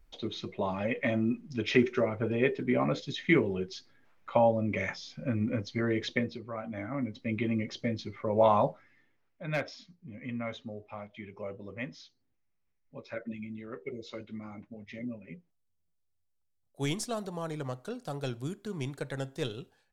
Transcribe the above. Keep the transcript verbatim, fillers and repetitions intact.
of supply, and the chief driver there, to be honest, is fuel. It's coal and gas, and it's very expensive right now, and it's been getting expensive for a while, and that's, you know, in no small part due to global events, what's happening in Europe, but also demand more generally. Queensland மாநில மக்கள் தங்கள் வீட்டு மின் கட்டணத்தில்